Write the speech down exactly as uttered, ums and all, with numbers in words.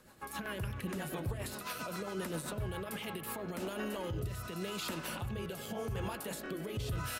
Time I could never rest, alone in the zone, and I'm headed for an unknown destination. I've made a home in my desperation.